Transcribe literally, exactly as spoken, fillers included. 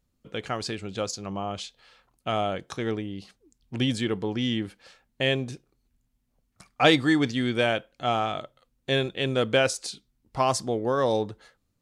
the conversation with Justin Amash uh, clearly leads you to believe. And I agree with you that uh, in in the best possible world,